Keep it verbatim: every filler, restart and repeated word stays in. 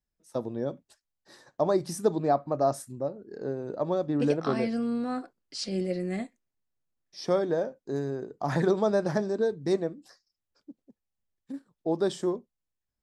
savunuyor. Ama ikisi de bunu yapmadı aslında. Ee, ama Peki birbirlerini böyle ayrılma şeylerine? şöyle e, ayrılma nedenleri benim. O da şu.